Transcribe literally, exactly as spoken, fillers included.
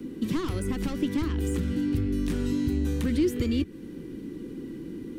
Cows have healthy calves. Reduce the need